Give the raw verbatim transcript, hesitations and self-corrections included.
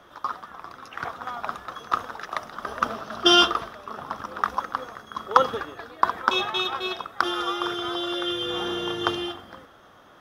बोल